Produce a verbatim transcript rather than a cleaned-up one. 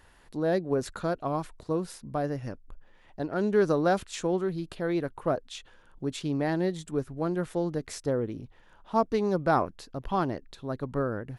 leg was cut off close by the hip, and under the left shoulder he carried a crutch, which he managed with wonderful dexterity, hopping about upon it like a bird.